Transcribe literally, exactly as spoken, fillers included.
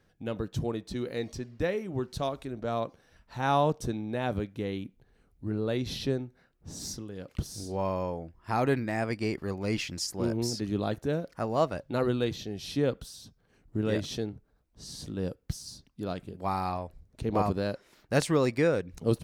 number twenty-two. And today we're talking about how to navigate relation slips. Whoa. How to navigate relation slips. Mm-hmm. Did you like that? I love it. Not relationships, relation yeah. slips. You like it? Wow. Came wow. up with that. That's really good. It was